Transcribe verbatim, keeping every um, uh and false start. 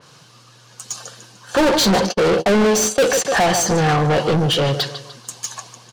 Fortunately, only six personnel were injured.